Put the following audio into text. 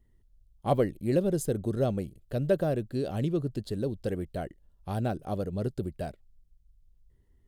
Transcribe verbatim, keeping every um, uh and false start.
அவள் இளவரசர் குர்ராமை கந்தகாருக்கு அணிவகுத்துச் செல்ல உத்தரவிட்டாள், ஆனால் அவர் மறுத்துவிட்டார்.